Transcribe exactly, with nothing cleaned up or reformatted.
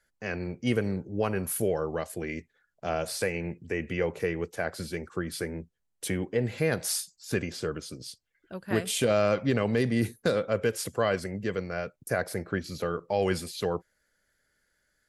and even one in four roughly uh, saying they'd be okay with taxes increasing to enhance city services. Okay. Which, uh, you know, may be a, a bit surprising given that tax increases are always a sore